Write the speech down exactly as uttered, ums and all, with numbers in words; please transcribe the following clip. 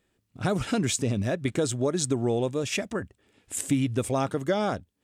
I would understand that, because what is the role of a shepherd? Feed the flock of God.